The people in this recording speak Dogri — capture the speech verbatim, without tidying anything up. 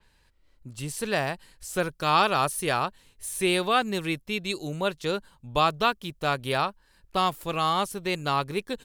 जिसलै सरकार आसेआ सेवानिवृत्ति दी उमरा च बाद्धा कीता गेआ तां फ्रांस दे नागरिक